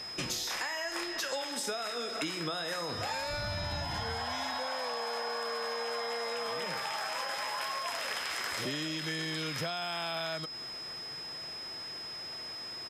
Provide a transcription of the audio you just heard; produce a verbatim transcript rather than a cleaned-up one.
And also email. Email time.